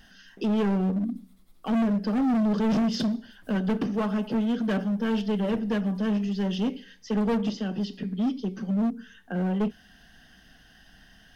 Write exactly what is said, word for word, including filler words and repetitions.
Et euh, en même temps, nous nous réjouissons euh, de pouvoir accueillir davantage d'élèves, davantage d'usagers. C'est le rôle du service public et pour nous, euh, les